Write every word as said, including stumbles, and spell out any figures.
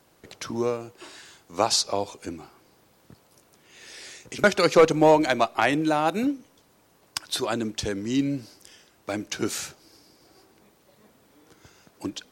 Lektur, was auch immer. Ich möchte euch heute Morgen einmal einladen zu einem Termin beim TÜV. Und